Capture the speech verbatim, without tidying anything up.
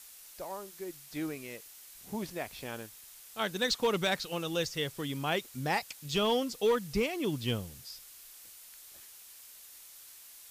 darn good doing it. Who's next, Shannon? All right, the next quarterback's on the list here for you, Mike. Mac Jones or Daniel Jones?